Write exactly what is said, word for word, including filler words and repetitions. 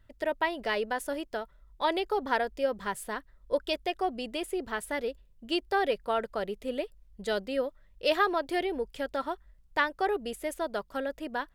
କ୍ଷେତ୍ର ପାଇଁ ଗାଇବା ସହିତ ଅନେକ ଭାରତୀୟ ଭାଷା ଓ କେତେକ ବିଦେଶୀ ଭାଷାରେ ଗୀତ ରେକର୍ଡ଼ କରିଥିଲେ, ଯଦିଓ ଏହା ମଧ୍ୟରେ ମୁଖ୍ୟତଃ ତାଙ୍କର ବିଶେଷ ଦଖଲ ଥିବା